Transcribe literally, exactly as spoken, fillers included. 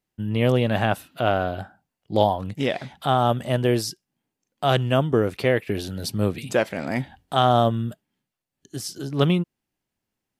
nearly and a half uh, long. Yeah. Um, and there's a number of characters in this movie. Definitely. Um, let me